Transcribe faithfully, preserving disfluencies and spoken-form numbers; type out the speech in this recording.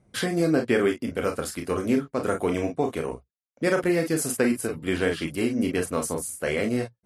Приглашение на первый императорский турнир по драконьему покеру. Мероприятие состоится в ближайший день небесного солнцестояния